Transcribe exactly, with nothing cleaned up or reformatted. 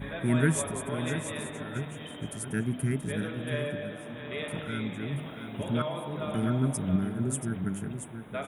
He enriched the church, which is dedicated, dedicated to Andrew, with manifold adornments and marvelous workmanship.